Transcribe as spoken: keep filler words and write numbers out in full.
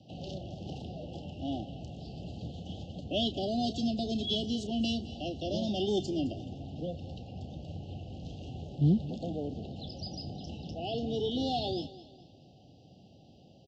Corona వచ్చిందంట, కొంచెం care తీసుకోండి. కరోనా మళ్ళీ వచ్చిందంట. వాళ్ళు మీరు వెళ్ళి